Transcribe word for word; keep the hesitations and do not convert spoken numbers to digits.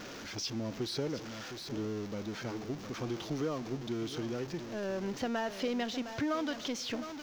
facilement un peu seul, de, bah, de faire groupe, enfin de trouver un groupe de solidarité. Euh, ça m'a fait émerger plein d'autres questions.